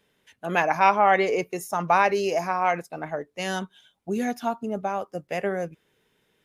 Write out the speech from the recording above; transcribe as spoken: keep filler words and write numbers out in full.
No matter how hard it, if it's somebody, how hard it's going to hurt them. We are talking about the better of you.